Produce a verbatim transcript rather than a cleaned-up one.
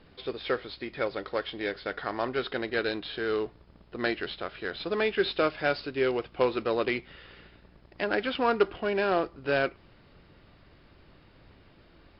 of the surface details on collection D X dot com. I'm just going to get into the major stuff here. So the major stuff has to deal with posability, and I just wanted to point out that